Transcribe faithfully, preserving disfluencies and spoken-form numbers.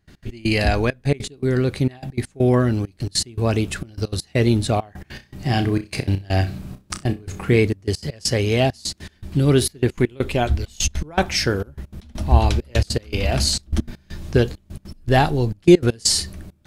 the uh, web page that we were looking at before, and we can see what each one of those headings are, and we can uh, and we've created this S A S. Notice that if we look at the structure of S A S, that that will give us